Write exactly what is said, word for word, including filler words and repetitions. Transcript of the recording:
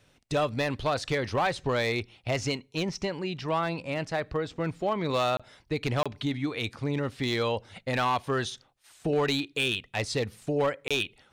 Dove Men Plus Care Dry Spray has an instantly drying antiperspirant formula that can help give you a cleaner feel and offers forty-eight. I said four eight.